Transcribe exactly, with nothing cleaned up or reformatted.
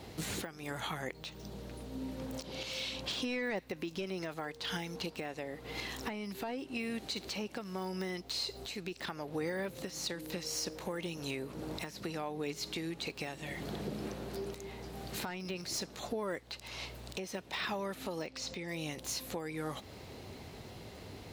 from your heart. Here at the beginning of our time together, I invite you to take a moment to become aware of the surface supporting you, as we always do together. Finding support is a powerful experience for your